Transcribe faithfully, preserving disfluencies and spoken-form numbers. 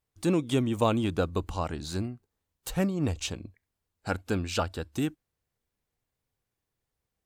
Tinu gemîvaniyê de biparêzin, tenî neçin. Her tim jaketê